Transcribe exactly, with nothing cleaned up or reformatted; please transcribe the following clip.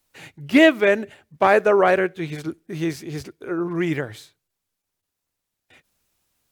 given by the writer to his, his, his readers.